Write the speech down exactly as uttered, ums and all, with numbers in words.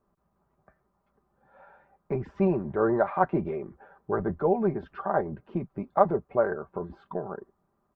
A scene during a hockey game where the goalie is trying to keep the other player from scoring.